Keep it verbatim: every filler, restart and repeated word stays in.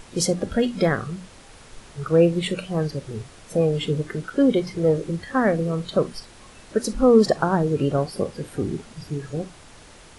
She set the plate down and gravely shook hands with me, saying she had concluded to live entirely on toast, but supposed I would eat all sorts of food, as usual.